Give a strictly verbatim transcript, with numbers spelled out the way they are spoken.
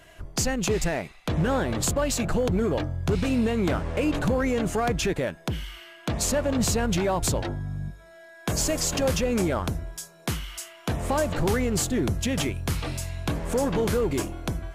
Sanjitang. nine. Spicy cold noodle. Babin Naengmyeon. eight. Korean fried chicken. seven. Samgyeopsal. six. Jjajangmyeon. five. Korean stew. Jjigae. four. Bulgogi.